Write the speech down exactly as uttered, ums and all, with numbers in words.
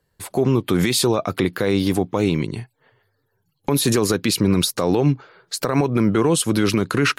в комнату, весело окликая его по имени. Он сидел за письменным столом, старомодным бюро с выдвижной крышкой